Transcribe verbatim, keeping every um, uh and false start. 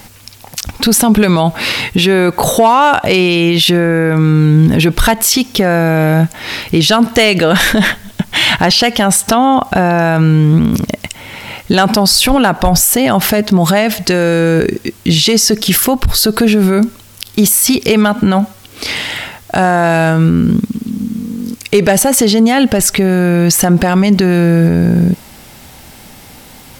Tout simplement. Je crois et je, je pratique euh, et j'intègre à chaque instant euh, l'intention, la pensée, en fait, mon rêve de j'ai ce qu'il faut pour ce que je veux, ici et maintenant. Euh, et ben ça, c'est génial parce que ça me permet de